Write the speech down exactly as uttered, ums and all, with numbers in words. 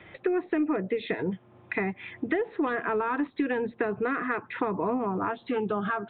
Let's do a simple addition. Okay, this one, a lot of students does not have trouble, or a lot of students don't have